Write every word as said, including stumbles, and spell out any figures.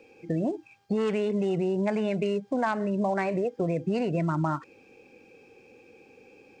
ဆိုရင်ရေဘေးလေဘေးငလျင်ဘေးဆူနာမီမုန်တိုင်းဘေးဆိုတဲ့ဘေးတွေထဲမှာမှ